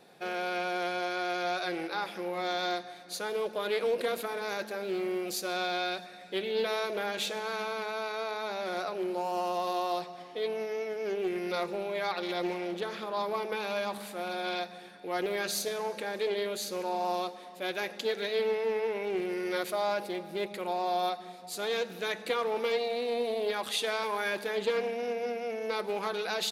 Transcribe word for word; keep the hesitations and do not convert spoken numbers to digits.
أن أحوى سنقرئك فلا تنسى إلا ما شاء الله إنه يعلم الجهر وما يخفى ونيسرك لليسرى فذكر إن نفعت الذكرى سيذكر من يخشى ويتجنبها الأشقى